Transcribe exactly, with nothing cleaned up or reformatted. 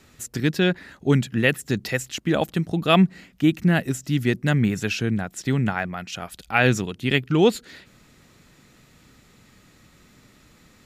Das dritte und letzte Testspiel auf dem Programm. Gegner ist die vietnamesische Nationalmannschaft. Also direkt los.